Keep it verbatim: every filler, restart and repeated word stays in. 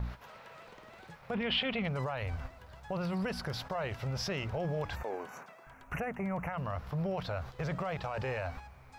Whether you're shooting in the rain, or there's a risk of spray from the sea or waterfalls, protecting your camera from water is a great idea.